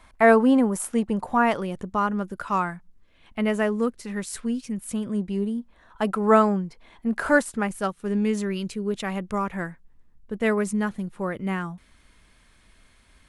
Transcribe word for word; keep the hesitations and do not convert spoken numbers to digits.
Arowena was sleeping quietly at the bottom of the car, and as I looked at her sweet and saintly beauty, I groaned and cursed myself for the misery into which I had brought her. But there was nothing for it now.